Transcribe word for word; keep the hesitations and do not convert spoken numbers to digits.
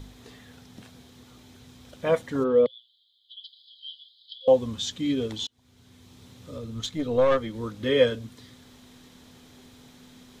After uh, all the mosquitoes, uh, the mosquito larvae were dead,